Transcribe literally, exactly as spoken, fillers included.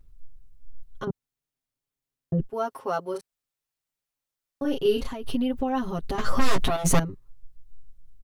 ভালপোৱা খোৱা বস্তু মই এই ঠাইখিনিৰ পৰা হতাশ হৈ আঁতৰি যাম।